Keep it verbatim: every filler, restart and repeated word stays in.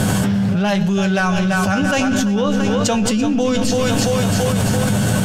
lại vừa làm sáng danh Chúa trong chính môi